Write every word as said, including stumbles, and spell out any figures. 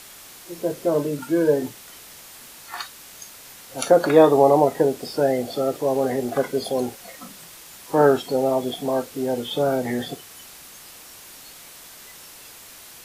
I think that's going to be good. I cut the other one. I'm going to cut it the same, so that's why I went ahead and cut this one first, and I'll just mark the other side here.